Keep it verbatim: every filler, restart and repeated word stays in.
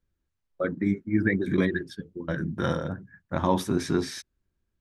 What do you think is related to what the the hostess is